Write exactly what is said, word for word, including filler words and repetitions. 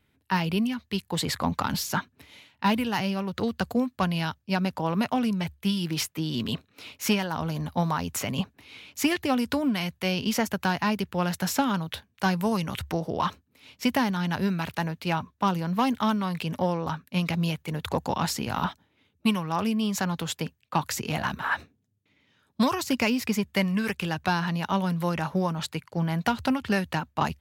äidin ja pikkusiskon kanssa. Äidillä ei ollut uutta kumppania ja me kolme olimme tiivis tiimi. Siellä olin oma itseni. Silti oli tunne, ettei isästä tai äitipuolesta saanut tai voinut puhua. Sitä en aina ymmärtänyt ja paljon vain annoinkin olla, enkä miettinyt koko asiaa. Minulla oli niin sanotusti kaksi elämää. Murrosikä iski sitten nyrkillä päähän ja aloin voida huonosti, kun en tahtonut löytää paikkaa.